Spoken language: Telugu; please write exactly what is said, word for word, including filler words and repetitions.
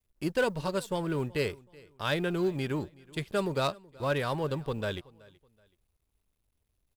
ఇతర భాగస్వాములు ఉంటే, ఆయనను మీరు చిహ్నముగా వారి ఆమోదం పొందాలి.